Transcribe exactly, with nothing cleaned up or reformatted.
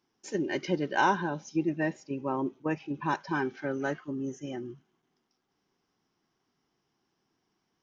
Wilson attended Aarhus University while working part-time for a local museum.